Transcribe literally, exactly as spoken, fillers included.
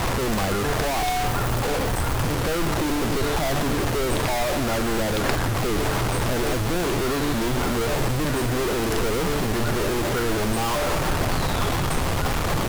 a minor plot. The third theme of this passage is our magnetic state. And again, it is used with the digital indicator. The digital indicator will mount